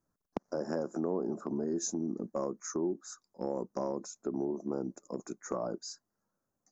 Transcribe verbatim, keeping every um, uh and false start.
I have no information about troops or about the movement of the tribes.